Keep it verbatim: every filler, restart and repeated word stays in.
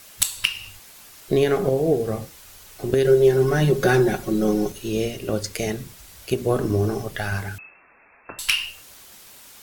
Nino Ouru obedo nino ma Uganda onongo iye loc ken ki bot muno otara.